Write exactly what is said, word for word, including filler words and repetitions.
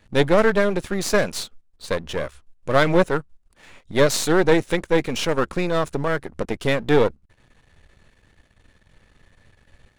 "They've got her down to three cents," said Jeff, "but I'm with her. Yes, sir, they think they can shove her clean off the market, but they can't do it."